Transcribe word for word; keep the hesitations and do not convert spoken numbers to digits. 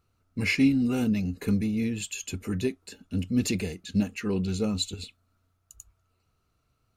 Machine learning can be used to predict and mitigate natural disasters.